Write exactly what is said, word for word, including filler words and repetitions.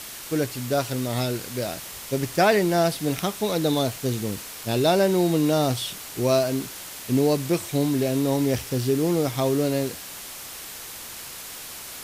كلها تتداخل مع هالبيئة، فبالتالي الناس من حقهم عندما يختزلون، يعني لا نلوم الناس ونوبخهم لأنهم يختزلون ويحاولون